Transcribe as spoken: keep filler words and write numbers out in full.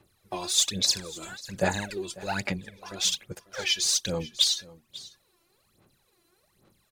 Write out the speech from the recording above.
embossed in silver, and the handle was black and encrusted with precious stones.